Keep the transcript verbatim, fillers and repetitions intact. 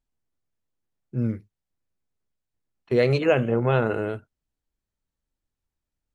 Ừ. Thì anh nghĩ là nếu mà